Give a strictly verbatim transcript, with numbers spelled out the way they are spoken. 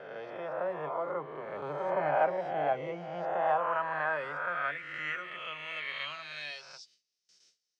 de cuatro pesos. Comentarme si había visto alguna moneda de estas, ¿vale? Quiero que todo el mundo que tenga una moneda de estas